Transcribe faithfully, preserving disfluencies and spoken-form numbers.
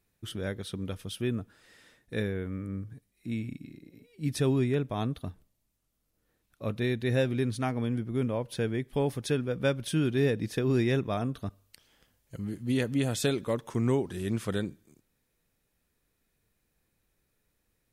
værker, som der forsvinder. Øh, I, I tager ud og hjælper andre. Og det, det havde vi lidt en snak om, inden vi begyndte at optage. Vi ikke prøve at fortælle, hvad, hvad betyder det, at I tager ud og hjælper andre? Jamen, vi, har, vi har selv godt kunne nå det inden for den